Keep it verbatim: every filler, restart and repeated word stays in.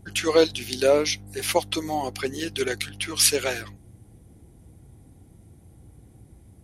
La vie culturelle du village est fortement imprégnée de la culture sérère.